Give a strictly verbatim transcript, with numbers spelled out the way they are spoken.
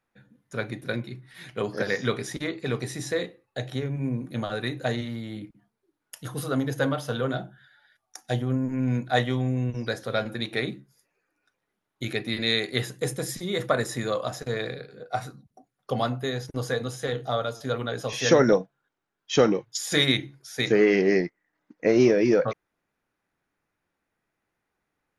Tranqui, tranqui. Lo buscaré. Es, Lo que sí, lo que sí sé, aquí en, en Madrid hay, y justo también está en Barcelona, hay un, hay un restaurante Nikkei y que tiene, es, este sí es parecido, hace, hace- como antes, no sé, no sé si habrás ido alguna vez a Océano. Yolo, Yolo. Sí, Sí, sí. he ido, he ido.